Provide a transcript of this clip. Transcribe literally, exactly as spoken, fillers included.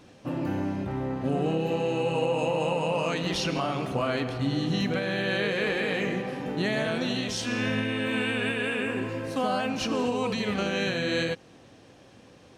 我已是满怀疲惫，眼里是泛出的泪。